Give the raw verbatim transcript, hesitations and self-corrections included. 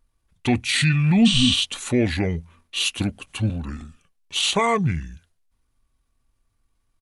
To ci ludzie stworzą struktury. Sami.